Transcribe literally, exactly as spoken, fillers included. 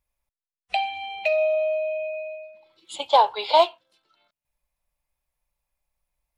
Xin chào quý khách.